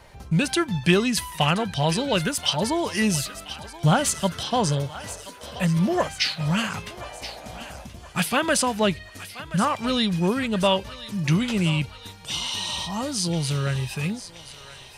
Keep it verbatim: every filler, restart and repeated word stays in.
Mister Billy's final puzzle, like this puzzle is less a puzzle and more a trap. I find myself like not really worrying about doing any puzzles or anything.